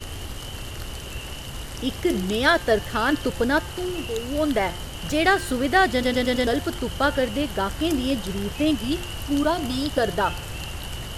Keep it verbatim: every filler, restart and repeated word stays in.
इक नेहा तरखान तुप्पना धूं होंदा ऐ जेह्ड़ा सुविधाजनक विकल्प तुप्पा करदे गाह्कें दियें जरूरतें गी पूरा नेईं करदा।